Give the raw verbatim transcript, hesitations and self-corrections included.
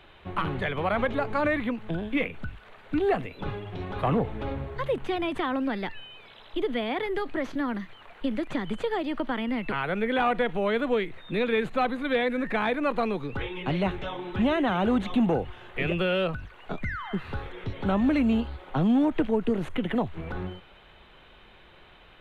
ചിലപ്പോ പറയാൻ പറ്റില്ല, കാണായിരിക്കും. ഇല്ലാതെ കാണുമോ? അത് ഇച്ഛാനയച്ച ആളൊന്നും അല്ല, ഇത് വേറെന്തോ പ്രശ്നമാണ്. എന്തോ ചതിച്ച കാര്യമൊക്കെ പറയുന്ന കേട്ടോ. അതെന്തെങ്കിലും ആവട്ടെ, പോയത് പോയി. നിങ്ങൾ രജിസ്റ്റർ ഓഫീസിൽ വേഗം നിന്ന് കാര്യം നടത്താൻ നോക്ക്. അല്ല, ഞാൻ ആലോചിക്കുമ്പോ എന്ത് നമ്മളിനി അങ്ങോട്ട് പോയിട്ട് റിസ്ക് എടുക്കണോ?